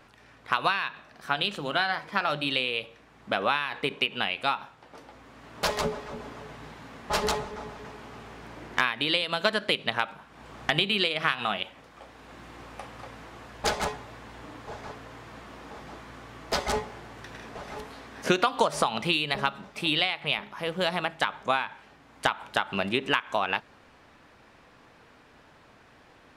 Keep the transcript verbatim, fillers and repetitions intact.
ถามว่าคราวนี้สมมติว่าถ้าเราดีเลย์แบบว่าติดติดหน่อยก็อ่าดีเลย์มันก็จะติดนะครับอันนี้ดีเลย์ห่างหน่อยคือต้องกดสองทีนะครับทีแรกเนี่ยให้เพื่อให้มันจับว่าจับจับเหมือนยึดหลักก่อนแล้ว